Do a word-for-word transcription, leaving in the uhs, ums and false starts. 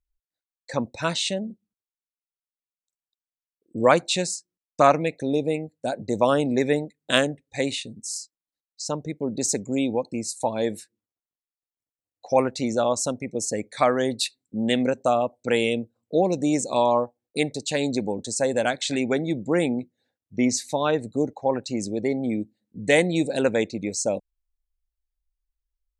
compassion, righteous, dharmic living, that divine living, and patience. Some people disagree what these five qualities are. Some people say courage, nimrata, prem. All of these are interchangeable to say that actually when you bring these five good qualities within you, then you've elevated yourself.